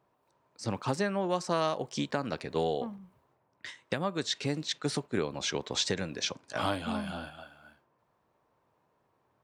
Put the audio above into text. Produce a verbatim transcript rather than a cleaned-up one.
その風の噂を聞いたんだけど、うん、山口建築測量の仕事してるんでしょみたいな、はいはいはいはい、